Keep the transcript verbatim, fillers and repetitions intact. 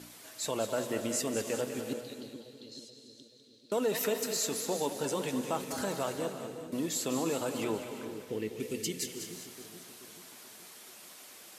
sur la base des missions d'intérêt public. Dans les faits, ce fonds représente une part très variable selon les radios. Pour les plus petites,